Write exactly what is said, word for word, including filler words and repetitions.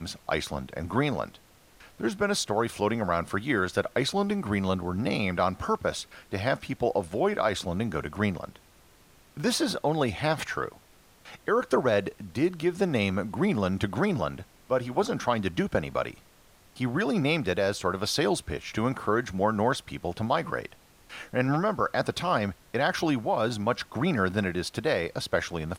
Iceland and Greenland. There's been a story floating around for years that Iceland and Greenland were named on purpose to have people avoid Iceland and go to Greenland. This is only half true. Eric the Red did give the name Greenland to Greenland, but he wasn't trying to dupe anybody. He really named it as sort of a sales pitch to encourage more Norse people to migrate. And remember, at the time, it actually was much greener than it is today, especially in the